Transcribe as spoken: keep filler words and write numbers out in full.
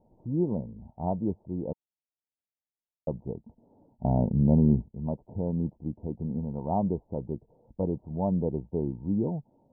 healing, obviously, a subject. Uh, many, much care needs to be taken in and around this subject, but it's one that is very real.